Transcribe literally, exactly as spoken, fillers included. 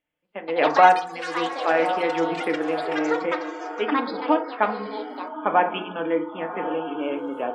या अब्बास ने मुझे इंस्पायर किया, जो भी सिविल इंजीनियर थे, लेकिन बहुत कम खवातीन और लड़कियां सिविल इंजीनियरिंग में जाती